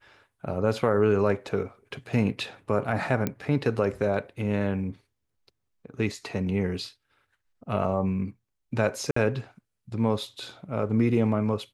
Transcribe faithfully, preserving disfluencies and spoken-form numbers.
Uh, that's where I really like to to paint, but I haven't painted like that in at least ten years. Um, that said, the most uh, the medium I'm most